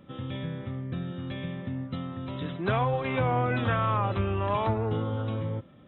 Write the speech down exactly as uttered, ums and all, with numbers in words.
Just know you're not alone.